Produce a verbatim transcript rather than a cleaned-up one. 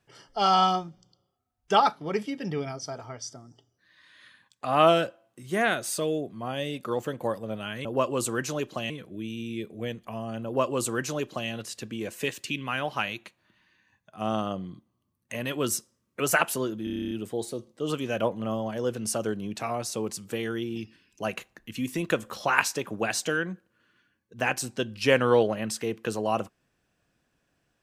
Um, Doc, what have you been doing outside of Hearthstone? Uh, yeah, so my girlfriend Cortland and I, what was originally planned, we went on what was originally planned to be a fifteen mile hike. Um, and it was, it was absolutely beautiful. So those of you that don't know, I live in southern Utah, so it's very, like, if you think of classic Western, that's the general landscape, because a lot of